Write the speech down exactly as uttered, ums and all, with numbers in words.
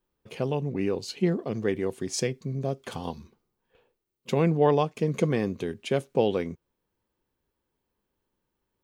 Hell on Wheels here on radio free satan dot com. Join Warlock and Commander Jeff Bowling